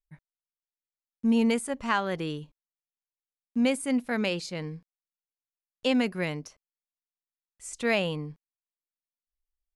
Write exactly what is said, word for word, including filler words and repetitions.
municipality, misinformation, immigrant, strain.